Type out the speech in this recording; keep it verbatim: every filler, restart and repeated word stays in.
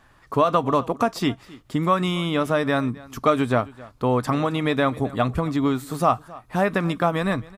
그와 더불어 똑같이 김건희 여사에 대한 주가 조작, 또 장모님에 대한 양평지구 수사 해야 됩니까 하면은